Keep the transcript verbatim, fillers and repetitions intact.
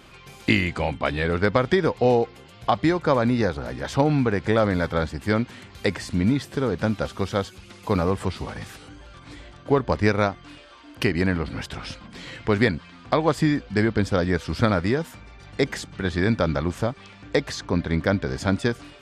y compañeros de partido. O a Pío Cabanillas Gallas, hombre clave en la transición, exministro de tantas cosas con Adolfo Suárez. Cuerpo a tierra, que vienen los nuestros. Pues bien, algo así debió pensar ayer Susana Díaz, expresidenta andaluza, ex contrincante de Sánchez,